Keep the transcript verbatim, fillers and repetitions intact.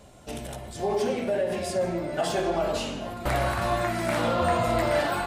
Złączyli benefisem naszego Marcina.